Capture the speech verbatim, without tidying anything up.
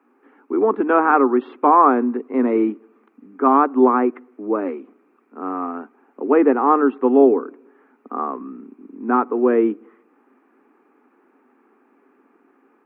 We want to know how to respond in a God-like way, uh, a way that honors the Lord, um, not the way